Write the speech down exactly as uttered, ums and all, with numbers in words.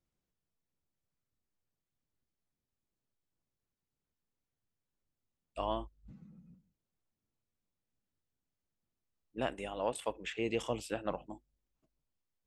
اه لا، دي على وصفك، مش هي دي خالص اللي احنا رحناها.